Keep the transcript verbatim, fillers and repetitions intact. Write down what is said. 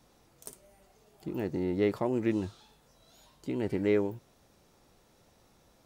Chiếc này thì dây khó nguyên rin nè. Chiếc này thì đeo